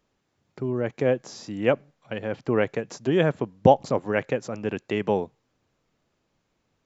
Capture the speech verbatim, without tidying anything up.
Two rackets, yup, I have two rackets. Do you have a box of rackets under the table?